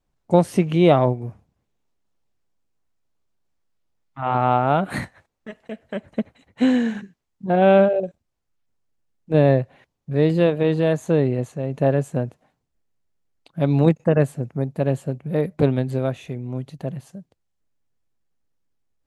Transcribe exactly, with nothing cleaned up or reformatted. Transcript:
Conseguir algo. Ah, ah, é. Veja, veja essa aí, essa é interessante. É muito interessante, muito interessante. É, pelo menos eu achei muito interessante.